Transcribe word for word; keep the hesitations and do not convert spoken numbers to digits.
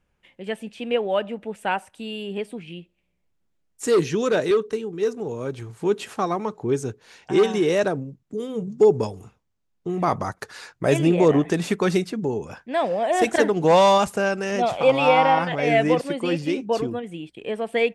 Eu já senti meu ódio por Sasuke ressurgir. Você jura? Eu tenho o mesmo ódio. Vou te falar uma coisa. Ele Ah, era um bobão, um babaca. Mas ele no era. Boruto ele ficou gente boa. Não, Sei que você não gosta, né, de não, ele falar, era. mas É, ele Boruto não ficou existe, Boruto gentil. não existe. Eu só sei